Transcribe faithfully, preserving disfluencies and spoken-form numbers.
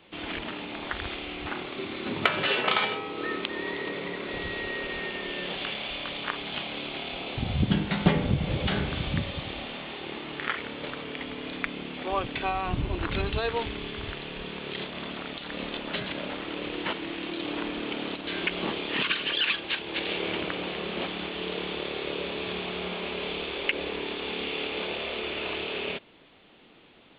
five car on the turntable.